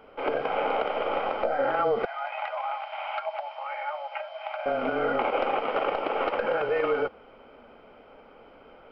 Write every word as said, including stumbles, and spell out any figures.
Hamilton, I still have a couple of my Hamiltons, and they're, uh, they were the